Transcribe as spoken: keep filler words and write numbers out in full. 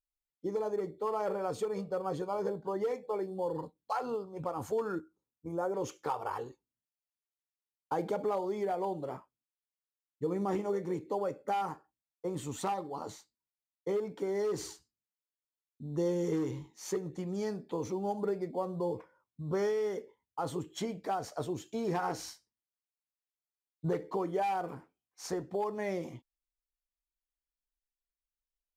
y de la directora de Relaciones Internacionales del proyecto, la inmortal, mi panaful, Milagros Cabral. Hay que aplaudir a Alondra. Yo me imagino que Cristóbal está en sus aguas. Él que es de sentimientos, un hombre que cuando ve a sus chicas, a sus hijas descollar, se pone